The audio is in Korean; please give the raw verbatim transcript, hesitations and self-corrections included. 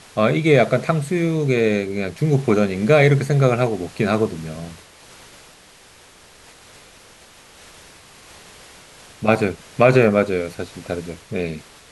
어, 이게 약간 탕수육의 그냥 중국 버전인가? 이렇게 생각을 하고 먹긴 하거든요. 맞아요. 맞아요. 맞아요. 사실 다르죠. 네.